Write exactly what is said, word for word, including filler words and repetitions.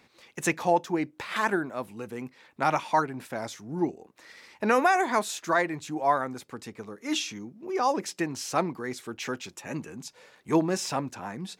It's a call to a pattern of living, not a hard and fast rule. And no matter how strident you are on this particular issue, we all extend some grace for church attendance. You'll miss sometimes.